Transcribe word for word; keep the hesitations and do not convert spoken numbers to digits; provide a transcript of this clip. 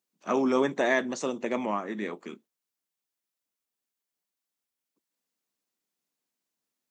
او لو انت قاعد مثلا تجمع عائلي او كده.